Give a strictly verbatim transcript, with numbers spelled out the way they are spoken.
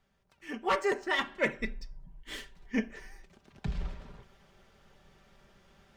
What just happened?